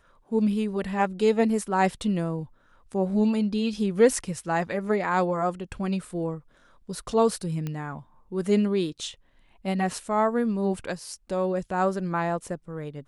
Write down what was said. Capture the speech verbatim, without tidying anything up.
whom he would have given his life to know, for whom indeed he risked his life every hour of the twenty-four, was close to him now, within reach, and as far removed as though a thousand miles separated.